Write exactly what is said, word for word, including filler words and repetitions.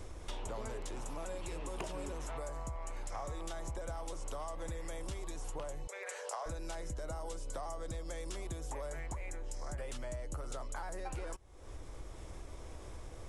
Don't let this money get between us, babe. All these nights that I was starving, it made me this way. All the nights that I was starving, it made me this way. They mad cause I'm out here getting